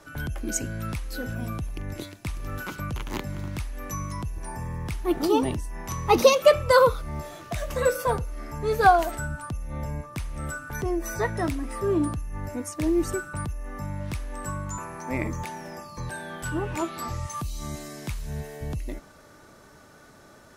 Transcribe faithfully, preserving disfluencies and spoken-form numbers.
Let me see. I can't. Ooh, nice. I can't get the. There's a. There's a. Thing stuck on my screen. What's on your screen? Where? Oh, okay.